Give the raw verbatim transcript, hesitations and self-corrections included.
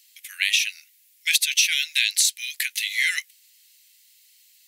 operation. Mister Chan then spoke at the Europe